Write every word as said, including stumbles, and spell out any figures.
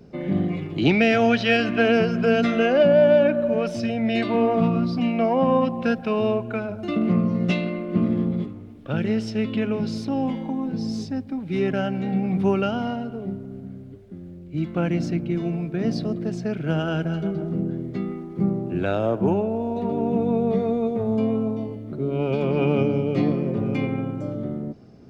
Y me oyes desde lejos y mi voz no te toca. Parece que los ojos se te hubieran volado y parece que un beso te cerrara la boca.